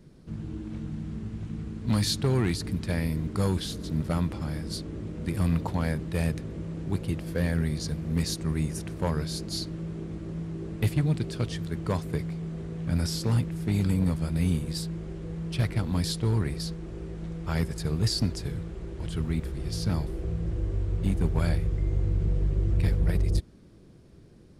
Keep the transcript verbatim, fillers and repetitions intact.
My stories contain ghosts and vampires, the unquiet dead, wicked fairies and mist-wreathed forests. If you want a touch of the gothic and a slight feeling of unease, check out my stories, either to listen to or to read for yourself. Either way, get ready to